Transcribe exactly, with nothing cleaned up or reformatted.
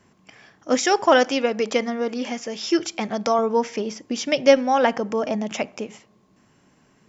a show quality rabbit generally has a huge and adorable face which make them more likeable and attractive